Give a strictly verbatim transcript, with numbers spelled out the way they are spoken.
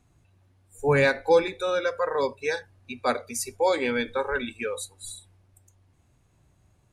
Fue acólito de la parroquia y participó en eventos religiosos.